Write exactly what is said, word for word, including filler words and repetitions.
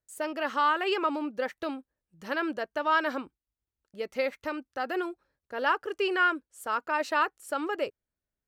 सङ्ग्रहालयममुं द्रष्टुं धनं दत्तवानहम्, यथेष्टं तदनु कलाकृतीनां साकाशात् संवदे।